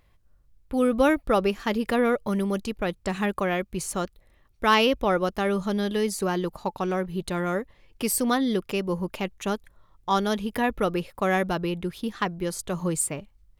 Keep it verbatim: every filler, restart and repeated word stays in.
পূৰ্বৰ প্ৰৱেশাধিকাৰৰ অনুমতি প্ৰত্যাহাৰ কৰাৰ পিছত প্ৰায়ে পৰ্বতাৰোহণলৈ যোৱা লোকসকলৰ ভিতৰৰ কিছুমান লোকে বহুক্ষেত্ৰত অনধিকাৰ প্ৰৱেশ কৰাৰ বাবে দোষী সাব্যস্ত হৈছে।